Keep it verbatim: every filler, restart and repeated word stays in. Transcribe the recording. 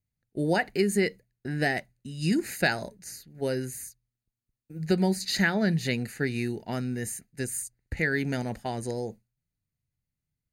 what is it that you felt was the most challenging for you on this this perimenopausal